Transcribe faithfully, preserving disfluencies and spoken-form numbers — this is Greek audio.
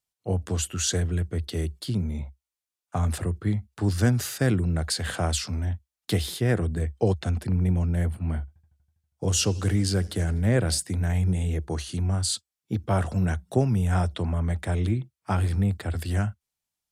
όπως τους έβλεπε και εκείνη, άνθρωποι που δεν θέλουν να ξεχάσουνε και χαίρονται όταν την μνημονεύουμε. Όσο γκρίζα και ανέραστη να είναι η εποχή μας, υπάρχουν ακόμη άτομα με καλή, αγνή καρδιά